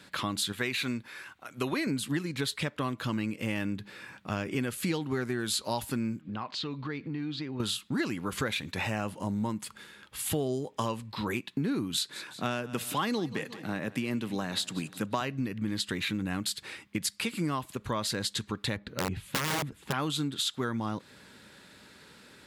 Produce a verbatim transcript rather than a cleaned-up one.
conservation. The winds really just kept on coming, and uh, in a field where there's often not so great news, it was really refreshing to have a month full of great news. Uh, the final bit uh, at the end of last week, the Biden administration announced it's kicking off the process to protect a five thousand square mile